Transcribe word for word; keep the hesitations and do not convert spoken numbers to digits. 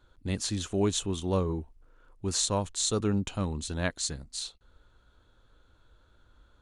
Nancy's voice was low, with soft southern tones and accents.